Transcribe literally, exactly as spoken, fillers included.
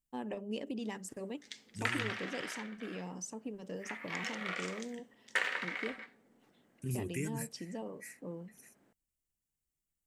ờ, đồng nghĩa với đi làm sớm ấy. Sau khi mà tớ dậy xong thì ờ, sau khi mà tớ giặt quần áo xong thì tớ ngủ tiếp Tôi cả ngủ đến tiếp uh, đấy. chín giờ. Ừ.